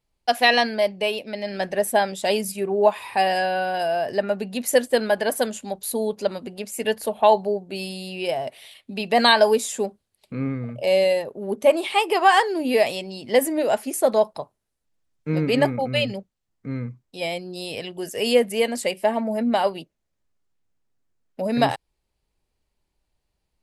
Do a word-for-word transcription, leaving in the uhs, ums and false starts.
فعلا متضايق من المدرسة، مش عايز يروح. آه، لما بتجيب سيرة المدرسة مش مبسوط، لما بتجيب سيرة صحابه بي... بيبان على وشه. امم. آه، وتاني حاجة بقى انه ي- يعني لازم يبقى في صداقة ما امم. بينك امم. وبينه. امم. يعني الجزئية دي انا شايفاها مهمة قوي، مهمة.